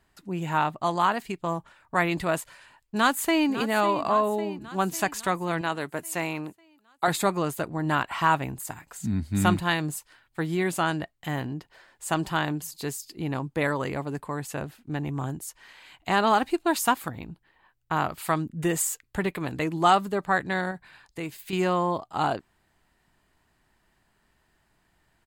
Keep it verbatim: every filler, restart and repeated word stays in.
We have a lot of people writing to us, not saying, not you know, saying, oh, saying, one saying, sex struggle or another, but saying our struggle is that we're not having sex. Mm-hmm. Sometimes for years on end, sometimes just, you know, barely over the course of many months. And a lot of people are suffering uh, from this predicament. They love their partner. They feel uh,